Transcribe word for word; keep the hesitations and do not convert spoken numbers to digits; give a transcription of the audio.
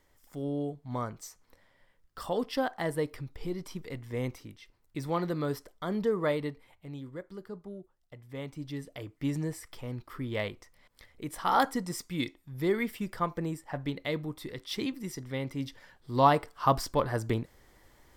Four months. Culture as a competitive advantage is one of the most underrated and irreplicable advantages a business can create. It's hard to dispute. Very few companies have been able to achieve this advantage like HubSpot has been.